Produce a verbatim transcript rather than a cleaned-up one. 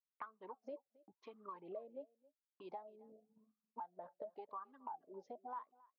tăng cái mức giết trên người để lên ấy, thì đang bàn bạc tâm kế toán đang bảo là ừ xếp lại